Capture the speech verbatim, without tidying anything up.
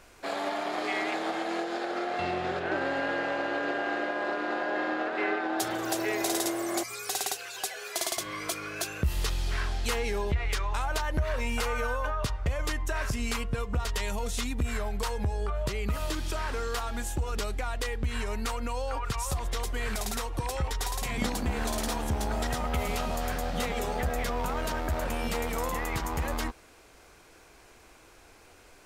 Yeah, yo, all I know is yeah, yo. Every time she hit the block, that hoe, she be on go mode. And if you try to rob me, swear to God, that be a no-no. Sauced up in them loco, and you nigga know so. Yeah, yo, all I know is yeah, yo.